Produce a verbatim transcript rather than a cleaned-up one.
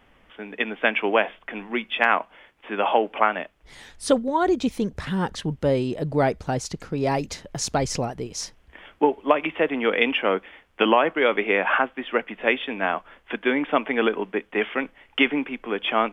in, in the Central West can reach out to the whole planet. So why did you think Parkes would be a great place to create a space like this? Well, like you said in your intro, the library over here has this reputation now for doing something a little bit different, giving people a chance